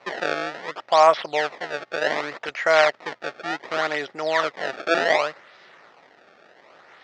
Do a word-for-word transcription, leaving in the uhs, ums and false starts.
it's possible for the thing to track just a few counties north of four.